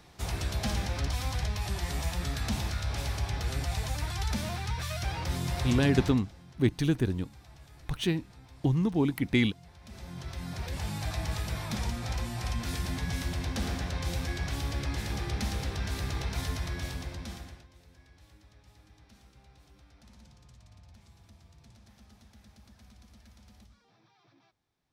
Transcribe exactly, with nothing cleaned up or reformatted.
എല്ലായിടത്തും വെറ്റില തിരഞ്ഞു, പക്ഷേ ഒന്നുപോലും കിട്ടിയില്ല.